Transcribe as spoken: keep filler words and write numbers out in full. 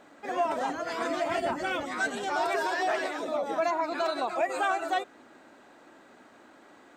बड़ा